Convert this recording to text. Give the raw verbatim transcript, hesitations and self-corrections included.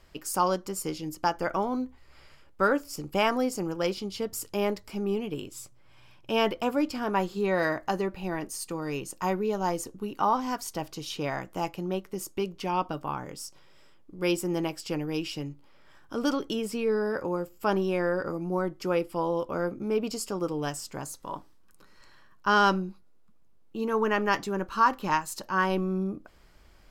make solid decisions about their own births and families and relationships and communities. And every time I hear other parents' stories, I realize we all have stuff to share that can make this big job of ours, raising the next generation, a little easier or funnier or more joyful or maybe just a little less stressful. Um, you know, when I'm not doing a podcast, I'm